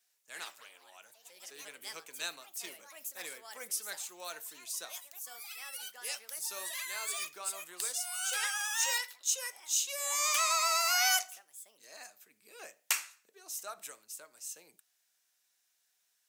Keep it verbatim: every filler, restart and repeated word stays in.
They're not bringing water, so you're going to be hooking them up too. But anyway, bring some extra water for yourself. So now that you've gone over your list, so now that you've gone over your list, check, check, check, check. Yeah, pretty good. Maybe I'll stop drumming and start my singing.